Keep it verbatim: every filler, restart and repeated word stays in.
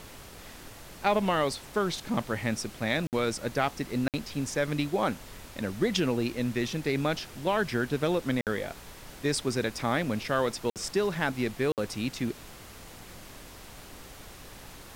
Albemarle's first comprehensive plan was adopted in nineteen seventy-one and originally envisioned a much larger development area. This was at a time when Charlottesville still had the ability to